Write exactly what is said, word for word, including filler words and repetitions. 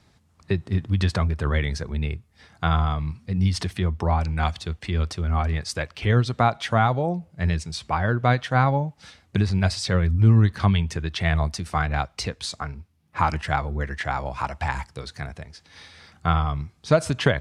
it, it, we just don't get the ratings that we need. Um, it needs to feel broad enough to appeal to an audience that cares about travel and is inspired by travel, but isn't necessarily literally coming to the channel to find out tips on how to travel, where to travel, how to pack, those kind of things. Um, so that's the trick.